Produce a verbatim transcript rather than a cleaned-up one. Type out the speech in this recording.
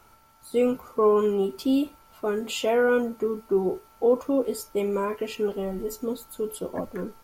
Synchronity von Sharon Dudu Oto ist dem magischen Realismus zuzuordnen.